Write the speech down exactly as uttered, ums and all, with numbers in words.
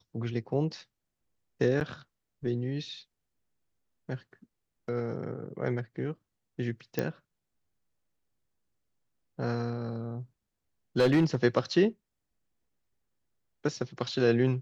Donc je les compte. Terre, Vénus, Mercure, euh, ouais, Mercure, et Jupiter. Euh, La Lune, ça fait partie? Je sais pas si ça fait partie de la Lune.